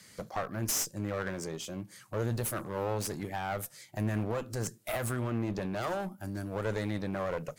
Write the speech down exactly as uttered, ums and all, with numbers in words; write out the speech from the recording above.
departments in the organization? What are the different roles that you have? And then what does everyone need to know? And then what do they need to know at a